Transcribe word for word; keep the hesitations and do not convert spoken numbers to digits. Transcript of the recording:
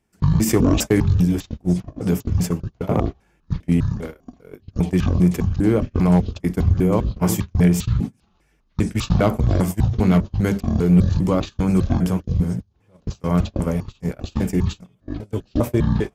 C'est vraiment de ce groupe, de ce groupe-là. Et puis, euh, donc déjà, on était deux, après on a rencontré Thunder, ensuite Nelson. Et puis, c'est là qu'on a vu qu'on a pu mettre euh, nos vibrations, nos vibes en commun. C'est un travail assez intéressant. Donc, ça fait